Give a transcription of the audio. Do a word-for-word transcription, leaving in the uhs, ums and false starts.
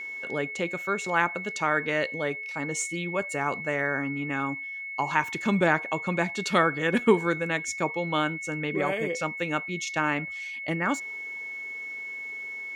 like take a first lap at the Target, like kind of see what's out there. And, you know, I'll have to come back. I'll come back to Target over the next couple months and maybe right. I'll pick something up each time. And now